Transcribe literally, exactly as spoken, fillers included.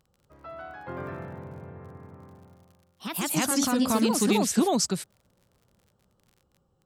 Herzlich willkommen, Herzlich willkommen zu den Führungsgefühlen.